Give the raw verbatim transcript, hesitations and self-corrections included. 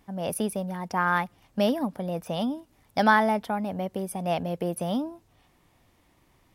အမေအစီအစဉ်များတိုင်းမဲယုံဖွင့်လှစ်ခြင်းမြန်မာလက်ထရောနစ်မဲပေးစက်နဲ့မဲပေးခြင်း